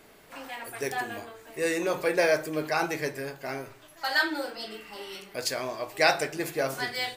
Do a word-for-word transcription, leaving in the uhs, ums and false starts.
देख तुम ये इन पहले तुम्हें कहाँ दिखाए थे? कहाँ? पलमनूर में दिखाई है। अच्छा अब क्या तकलीफ क्या होती है?